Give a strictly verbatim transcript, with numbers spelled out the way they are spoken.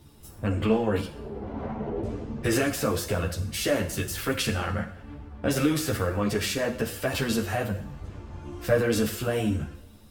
and glory. His exoskeleton sheds its friction armor, as Lucifer might have shed the fetters of heaven, feathers of flame,